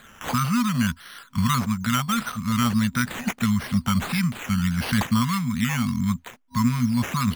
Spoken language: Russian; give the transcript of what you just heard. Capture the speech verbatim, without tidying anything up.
пассажирами в разных городах, разные таксисты, в общем, там семь или шесть новелл, и вот, по-моему, в Лос-Анджелесе